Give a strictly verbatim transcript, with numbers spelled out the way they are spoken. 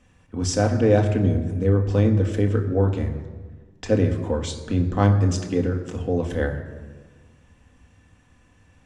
It was Saturday afternoon, and they were playing their favorite war game, Teddy, of course, being prime instigator of the whole affair.